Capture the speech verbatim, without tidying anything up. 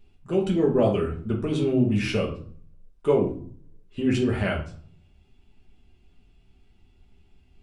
Go to your brother, the prison will be shut. Go, here's your hat.